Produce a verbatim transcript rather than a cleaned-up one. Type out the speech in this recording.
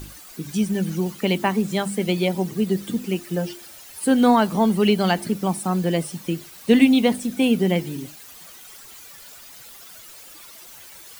Les dix-neuf jours que les Parisiens s'éveillèrent au bruit de toutes les cloches, sonnant à grande volée dans la triple enceinte de la cité, de l'université et de la ville.